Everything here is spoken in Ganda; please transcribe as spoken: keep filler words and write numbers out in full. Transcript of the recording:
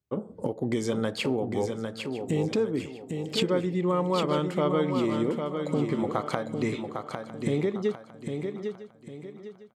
okugeza nakiwogo entebe kibalirirwamu abantu abali eyo kumpi mu kakadde engeri